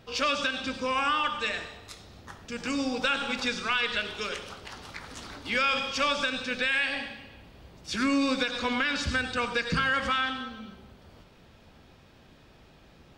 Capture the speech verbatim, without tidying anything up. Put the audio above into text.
chosen to go out there to do that which is right and good. You have chosen today, through the commencement of the caravan,